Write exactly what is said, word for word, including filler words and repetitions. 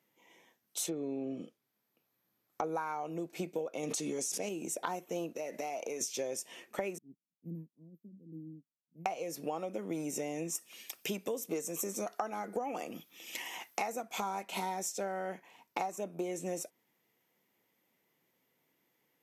to allow new people into your space. I think that that is just crazy. And I also believe that is one of the reasons people's businesses are not growing. As a podcaster, as a business